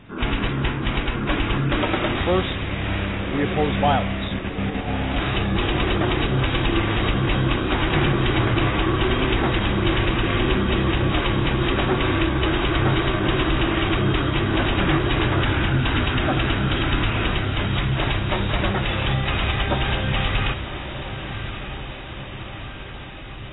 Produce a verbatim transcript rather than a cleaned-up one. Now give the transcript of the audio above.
First, we oppose violence.